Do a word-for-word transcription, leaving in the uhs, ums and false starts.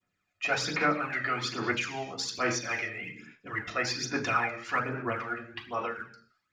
Jessica undergoes the ritual of spice agony and replaces the dying Fremen Reverend Mother.